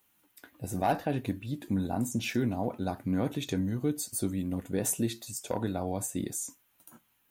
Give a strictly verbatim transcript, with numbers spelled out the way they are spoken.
Das waldreiche Gebiet um Lanzen-Schönau lag nördlich der Müritz sowie nordwestlich des Torgelauer Sees.